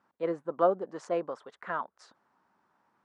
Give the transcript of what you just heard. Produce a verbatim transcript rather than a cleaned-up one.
It is the blow that disables which counts.